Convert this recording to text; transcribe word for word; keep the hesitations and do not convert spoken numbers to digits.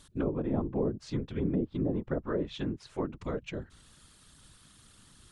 Nobody on board seemed to be making any preparations for departure.